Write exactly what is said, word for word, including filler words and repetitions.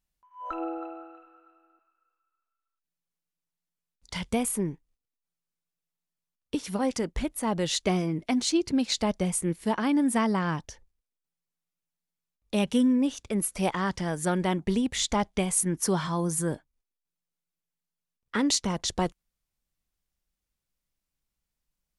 Stattdessen. Ich wollte Pizza bestellen, entschied mich stattdessen für einen Salat. Er ging nicht ins Theater, sondern blieb stattdessen zu Hause. Anstatt spazieren